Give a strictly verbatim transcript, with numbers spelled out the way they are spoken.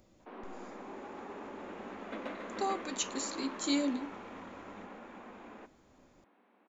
тапочки слетели